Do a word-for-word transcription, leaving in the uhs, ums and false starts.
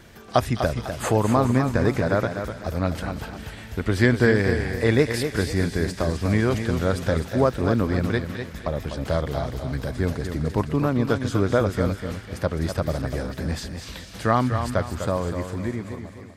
ha citado formalmente a declarar a Donald Trump. El presidente, el expresidente de Estados Unidos tendrá hasta el cuatro de noviembre para presentar la documentación que estime oportuna, mientras que su declaración está prevista para mediados de mes. Trump está acusado de difundir información.